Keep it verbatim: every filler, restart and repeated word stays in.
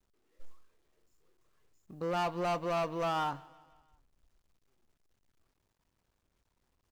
бла бла бла бла